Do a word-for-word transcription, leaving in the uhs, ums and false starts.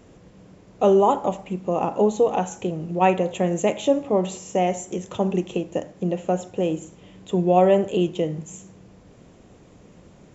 A lot of people are also asking why the transaction process is complicated in the first place to warrant agents.